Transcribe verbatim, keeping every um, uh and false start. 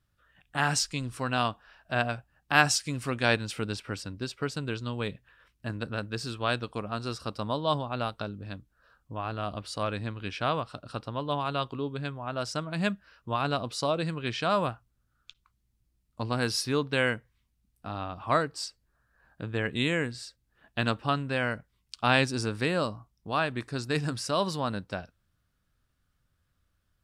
asking for now, uh, asking for guidance for this person. This person, there's no way. And that, that this is why the Quran says, خَتَمَ اللَّهُ عَلَىٰ قَلْبِهِمْ وَعَلَىٰ أَبْصَارِهِمْ غِشَاوَةٌ خَتَمَ اللَّهُ عَلَىٰ قُلُوبِهِمْ وَعَلَىٰ سَمْعِهِمْ وَعَلَىٰ أَبْصَارِهِمْ غِشَاوَةٌ. Allah has sealed their uh, hearts, their ears, and upon their eyes is a veil. Why? Because they themselves wanted that.